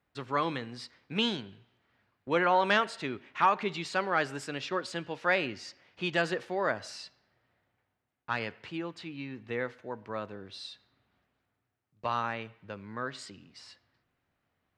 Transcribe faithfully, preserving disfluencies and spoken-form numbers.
of Romans mean? What it all amounts to? How could you summarize this in a short, simple phrase? He does it for us. I appeal to you, therefore, brothers, by the mercies